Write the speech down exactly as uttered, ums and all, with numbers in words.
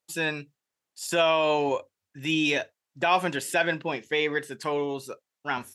So the Dolphins are seven point favorites. The total's around